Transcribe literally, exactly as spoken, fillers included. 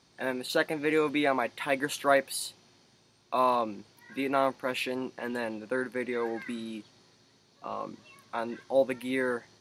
And then the second video will be on my Tiger Stripes um, Vietnam impression. And then the third video will be um, on all the gear